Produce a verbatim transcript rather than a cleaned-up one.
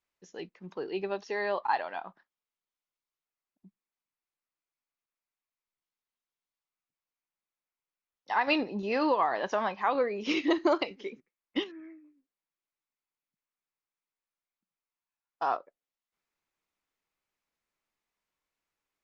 just like completely give up cereal. I don't know. I mean, you are. That's why I'm like, how are you? Like, oh,